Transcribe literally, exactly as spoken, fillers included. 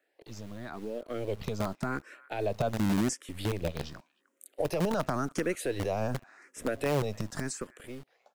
Ils aimeraient avoir un représentant à la table des ministres qui vient de la région. On termine en parlant de Québec solidaire. Ce matin, on a été très surpris